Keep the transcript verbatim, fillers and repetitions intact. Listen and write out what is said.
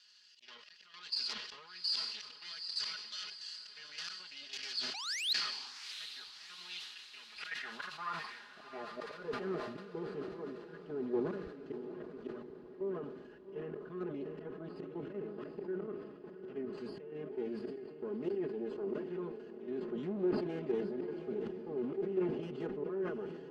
You know, economics is a boring subject, but we like to talk about it. But in reality, it is now. Besides your family, you know, besides your loved ones, you know, whatever it is, the most important factor in your life can you know, perform in an economy every single day, like it or not. And it is the same as it is for me, as it is for Reginald, it is for you listening, as it is for the people in Libya, Egypt, or wherever.